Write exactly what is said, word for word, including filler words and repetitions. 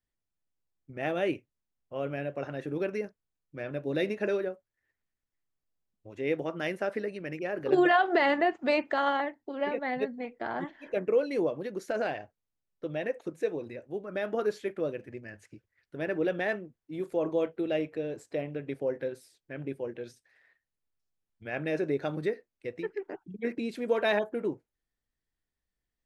Ma'am आई और मैंने पढ़ाना शुरू कर दिया। मैम ने बोला ही नहीं खड़े हो जाओ। मुझे ये बहुत नाइंसाफी लगी। मैंने कहा यार गलत पूरा मेहनत बेकार, पूरा मेहनत बेकार। मुझे कंट्रोल नहीं हुआ, मुझे गुस्सा सा आया तो मैंने खुद से बोल दिया। वो मैम बहुत स्ट्रिक्ट हुआ करती थी मैथ्स की, तो मैंने बोला ma'am you forgot to like stand the defaulters. Ma'am defaulters. Ma'am ने ऐसे देखा मुझे, कहती you will teach me what I have to do.